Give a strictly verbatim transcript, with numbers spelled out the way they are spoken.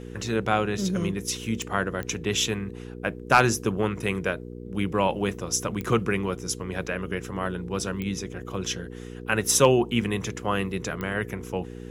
about it. Mm-hmm. I mean, it's a huge part of our tradition. Uh, that is the one thing that we brought with us, that we could bring with us when we had to emigrate from Ireland, was our music, our culture. And it's so even intertwined into American folk.